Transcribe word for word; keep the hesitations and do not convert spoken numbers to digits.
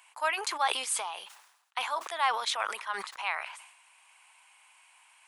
According to what you say, I hope that I will shortly come to Paris.